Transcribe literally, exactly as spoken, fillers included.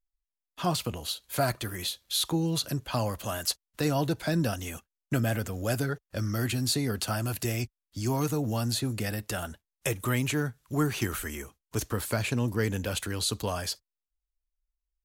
Hospitals, factories, schools, and power plants, they all depend on you. No matter the weather, emergency, or time of day, you're the ones who get it done. At Grainger, we're here for you with professional-grade industrial supplies.